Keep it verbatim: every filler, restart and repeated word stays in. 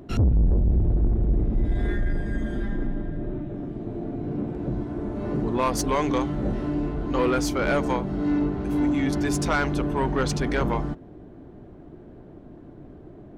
Will last longer, no less forever, if we use this time to progress together.